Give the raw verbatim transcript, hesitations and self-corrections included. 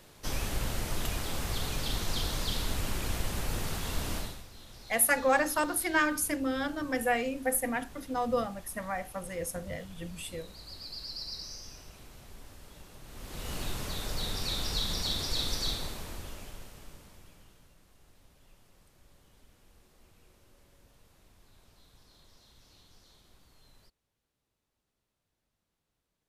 Essa agora é só do final de semana, mas aí vai ser mais pro final do ano que você vai fazer essa viagem de mochila.